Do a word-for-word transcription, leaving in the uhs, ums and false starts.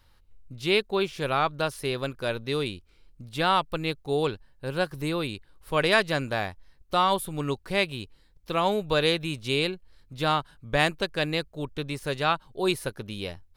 जे कोई शराब दा सेवन करदे होई जां अपने कोल रखदे होई फड़ेआ जंदा ऐ, तां उस मनुक्खै गी त्र'ऊं ब'रें दी जेल जां बैंत कन्नै कुट्ट दी स'जा होई सकदी ऐ।